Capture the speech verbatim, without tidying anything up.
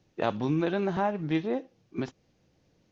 Ya bunların her biri